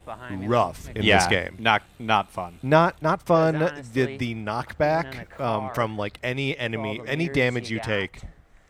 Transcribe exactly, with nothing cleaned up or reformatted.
rough in yeah, this game. Not not fun. Not not fun. The the knockback um, from like any enemy, any damage you take